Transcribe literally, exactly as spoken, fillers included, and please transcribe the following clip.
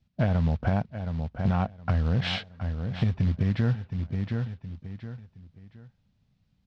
Animal Pat, Animal Pat, not Irish, Irish. Anthony Bajer, Anthony Bajer, Anthony Bajer, Anthony Bajer.